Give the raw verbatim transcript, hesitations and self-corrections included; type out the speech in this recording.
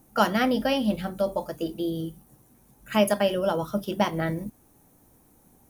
ก่อนหน้านี้ก็ยังเห็นทำตัวปกติดี ใครจะไปรู้เหรอว่าเขาคิดแบบนั้น